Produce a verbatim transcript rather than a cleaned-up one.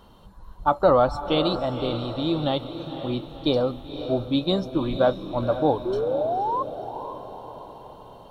Afterwards, Terry and Denny reunite with Kel, who begins to revive on the boat.